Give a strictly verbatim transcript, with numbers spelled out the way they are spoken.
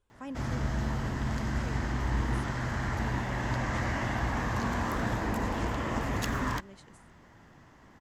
Find a delicious.